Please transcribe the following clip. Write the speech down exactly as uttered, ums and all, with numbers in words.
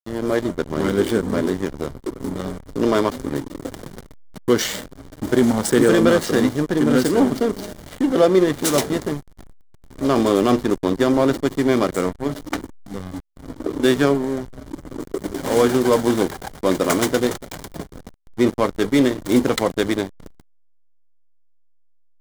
Mai liber, mai, mai lejer, mai lejer, da. da. Nu mai masculin. Roși, în prima serie. În primele serii, în primele serii. Nu, sunt și de la mine și de la prieteni. N-am, n-am ținut cont, i-am ales pe cei mai mari care au fost. Da. Deja au, au ajuns la Buzău cu antrenamentele. Vin foarte bine, intră foarte bine.